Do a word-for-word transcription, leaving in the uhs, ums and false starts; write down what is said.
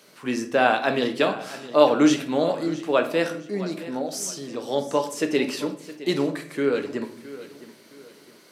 tous les États américains. Or, logiquement, il pourra le faire uniquement s'il remporte cette élection et donc que les démocrates